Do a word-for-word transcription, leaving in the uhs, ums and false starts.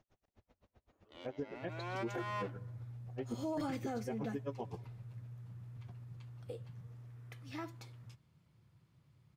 Oh, I thought I was gonna die. Wait, do we have to?